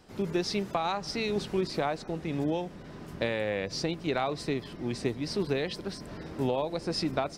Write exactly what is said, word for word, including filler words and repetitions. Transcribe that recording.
Tudo desse impasse, os policiais continuam é, sem tirar os, os serviços extras, logo essas cidades